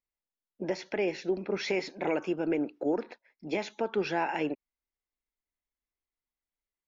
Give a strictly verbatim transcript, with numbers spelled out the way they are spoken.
Després d'un procés relativament curt, ja es pot usar a Internet.